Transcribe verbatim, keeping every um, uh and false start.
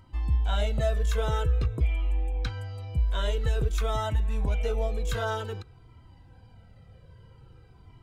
I ain't never trying, I ain't never trying to be what they want me trying to be.